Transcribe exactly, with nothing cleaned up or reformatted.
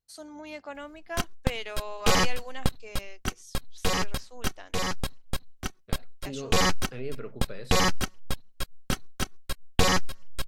son muy económicas, pero hay algunas que, que sí resultan. Claro. No, a mí me preocupa eso.